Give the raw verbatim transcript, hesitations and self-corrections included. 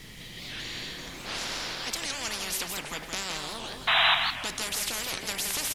I don't even want to use the word rebel, but they're starting, they're